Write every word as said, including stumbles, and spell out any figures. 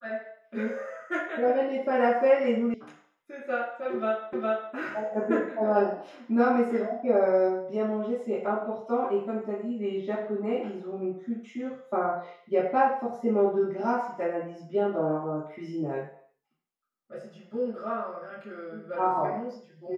Ouais. Tu ramènes les falafels et nous les C'est ça, ça me va, ça me va. Ah ça peut être pas mal. Non, mais c'est vrai que bien manger, c'est important et comme tu as dit, les Japonais, ils ont une culture enfin, il y a pas forcément de gras si tu analyses bien dans leur, heu, cuisine à eux. Bah, c'est du bon gras, hein, rien que, bah, le Ah ouais. saumon, c'est du bon